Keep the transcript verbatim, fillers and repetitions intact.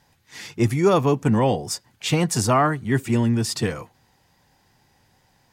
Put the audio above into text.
If you have open roles, chances are you're feeling this too.